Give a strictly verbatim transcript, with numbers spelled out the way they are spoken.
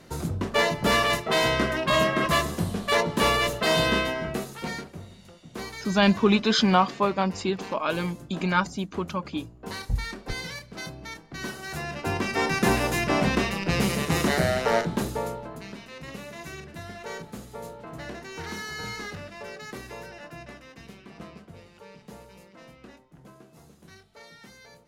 Zu seinen politischen Nachfolgern zählt vor allem Ignacy Potocki.